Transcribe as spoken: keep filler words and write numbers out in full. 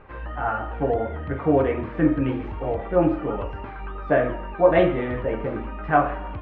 uh, for recording symphonies or film scores. So what they do is they can tell